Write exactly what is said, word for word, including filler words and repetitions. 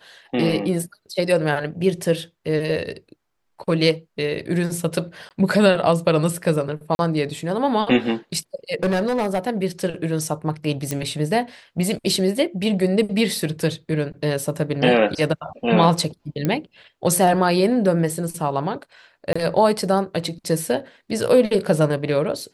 E, Hmm. insan şey diyordum yani bir tır e, koli e, ürün satıp bu kadar az para nasıl kazanır falan diye düşünüyordum Hı ama hı. işte e, önemli olan zaten bir tır ürün satmak değil bizim işimizde. Bizim işimizde bir günde bir sürü tır ürün e, satabilmek Evet. ya da mal Evet. çekebilmek. O sermayenin dönmesini sağlamak. E, o açıdan açıkçası biz öyle kazanabiliyoruz.